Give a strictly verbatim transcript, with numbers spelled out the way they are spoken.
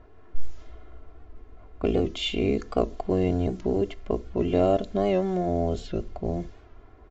включи какую нибудь популярную музыку